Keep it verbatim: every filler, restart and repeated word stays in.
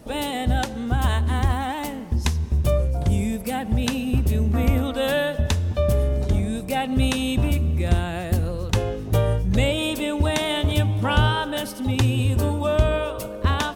Open up my eyes. You've got me bewildered. You've got me beguiled. Maybe when you promised me the world,